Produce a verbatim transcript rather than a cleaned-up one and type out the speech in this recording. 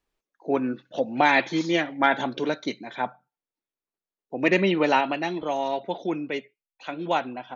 คุณผมมาที่เนี่ยมาทำธุรกิจนะครับผมไม่ได้มีเวลามานั่งรอพวกคุณไปทั้งวันนะครับ